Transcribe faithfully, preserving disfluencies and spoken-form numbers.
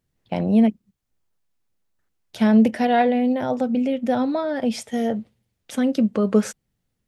Yani yine kendi kararlarını alabilirdi ama işte sanki babası